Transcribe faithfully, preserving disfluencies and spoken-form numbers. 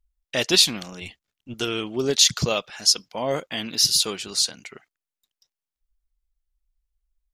Additionally, the village club has a bar and is a social centre.